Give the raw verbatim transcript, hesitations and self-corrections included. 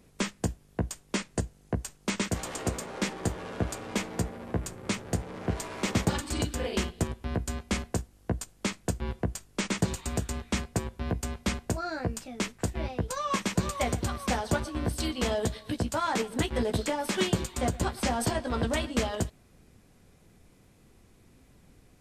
Little girls scream, they're pop stars, heard them on the radio.